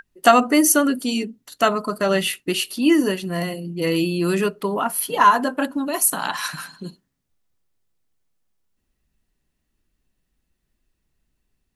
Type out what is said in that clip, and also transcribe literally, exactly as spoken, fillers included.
Tava pensando que tu tava com aquelas pesquisas, né? E aí hoje eu tô afiada para conversar.